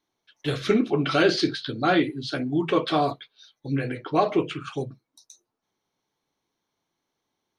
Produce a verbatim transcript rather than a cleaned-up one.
Der fünfunddreißigste Mai ist ein guter Tag, um den Äquator zu schrubben.